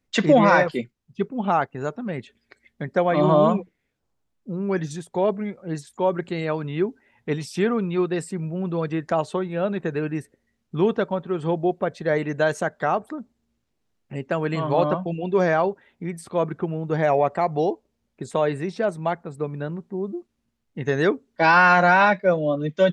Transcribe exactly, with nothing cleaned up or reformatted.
Tipo um Seria hack. tipo um hack, exatamente. Então aí o um, Aham. um eles descobrem, eles descobrem quem é o Neo, eles tiram o Neo desse mundo onde ele tá sonhando, entendeu? Eles lutam contra os robôs para tirar ele dessa cápsula. Então ele volta Aham. pro mundo real e descobre que o mundo real acabou, que só existe as máquinas dominando tudo, entendeu? Caraca, mano. Então,